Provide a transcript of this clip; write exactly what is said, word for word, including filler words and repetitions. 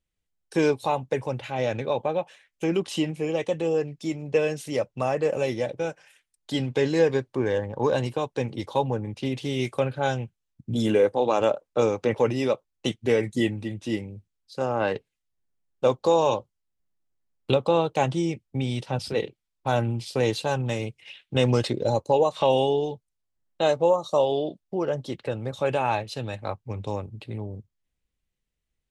คือความเป็นคนไทยอะนึกออกเปล่าก็ซื้อลูกชิ้นซื้ออะไรก็เดินกินเดินเสียบไม้เดินอะไรอย่างเงี้ยก็กินไปเรื่อยไปเปื่อยอะไรเงี้ยโอ้ยอันนี้ก็เป็นอีกข้อมูลหนึ่งที่ที่ค่อนข้างดีเลยเพราะว่าเออเป็นคนที่แบบติดเดินกินจริงๆใช่แล้วก็ แล้วก็การที่มี translate translation ในในมือถืออะครับเพราะว่าเขาใช่เพราะว่าเขาพูดอังกฤษกันไม่ค่อยได้ใช่ไหมครับคุณต้นที่นู่น